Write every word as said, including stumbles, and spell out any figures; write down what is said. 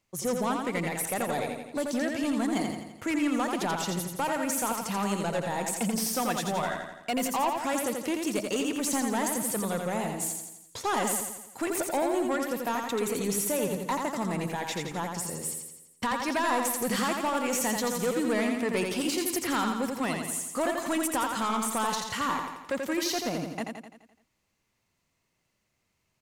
you'll want for your next getaway, like European linen, premium luggage options, buttery soft Italian leather bags, and so much more. And it's all priced at fifty to eighty percent less than similar brands. Plus, Quince only works with factories that use safe and ethical manufacturing practices. Pack your bags with high-quality essentials you'll be wearing for vacations to come with Quince. Go to quince.com slash pack for free shipping.